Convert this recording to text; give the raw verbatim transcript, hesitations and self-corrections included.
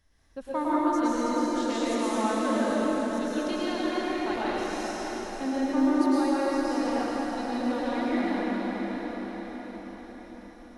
The farmer was able to shed small water, so he did not hear the pipes, and the farmer's wife